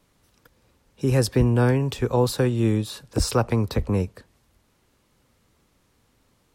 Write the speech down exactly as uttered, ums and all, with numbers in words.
He has been known to also use the slapping technique.